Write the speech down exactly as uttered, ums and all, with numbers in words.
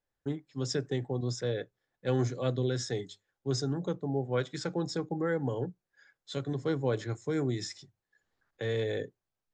que você tem quando você é um jo- adolescente. Você nunca tomou vodka, isso aconteceu com meu irmão, só que não foi vodka, foi uísque.